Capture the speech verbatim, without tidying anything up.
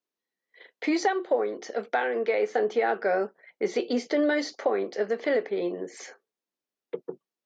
Pusan Point of Barangay Santiago is the easternmost point of the Philippines.